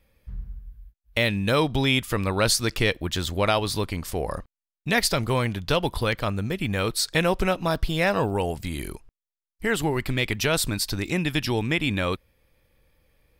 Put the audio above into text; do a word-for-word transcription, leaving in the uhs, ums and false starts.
and no bleed from the rest of the kit, which is what I was looking for. Next, I'm going to double click on the MIDI notes and open up my piano roll view. Here's where we can make adjustments to the individual MIDI note